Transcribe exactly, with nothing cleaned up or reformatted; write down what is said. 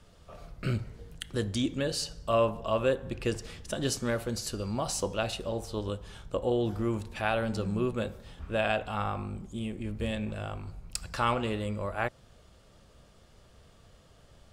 the deepness of, of it, because it's not just in reference to the muscle, but actually also the, the old grooved patterns of movement that um, you, you've been um, accommodating or acting.